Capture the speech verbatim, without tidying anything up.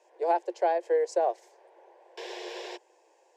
You'll have to try it for yourself.